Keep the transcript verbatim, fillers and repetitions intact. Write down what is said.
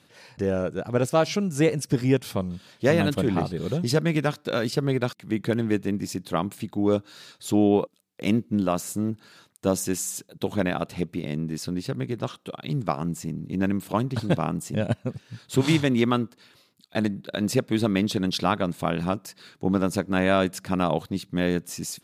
Der, aber das war schon sehr inspiriert von, ja, von ja, natürlich. Harvey, oder? Ich habe mir gedacht, ich habe mir gedacht, wie können wir denn diese Trump-Figur so enden lassen, dass es doch eine Art Happy End ist. Und ich habe mir gedacht, in Wahnsinn, in einem freundlichen Wahnsinn. Ja. So wie wenn jemand, eine, ein sehr böser Mensch einen Schlaganfall hat, wo man dann sagt, naja, jetzt kann er auch nicht mehr, jetzt ist